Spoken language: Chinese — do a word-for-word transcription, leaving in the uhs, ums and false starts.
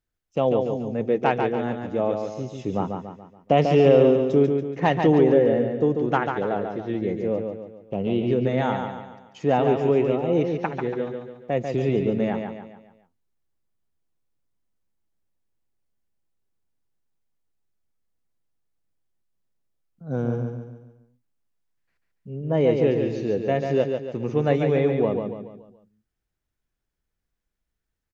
像我父母那辈大学生还比较稀缺嘛，但是就看周围的人都读大学了，其实也就感觉也就那样。虽然会说一声哎是大学生，但其实也就那样。嗯。嗯那也确实是，但是怎么说呢？因为我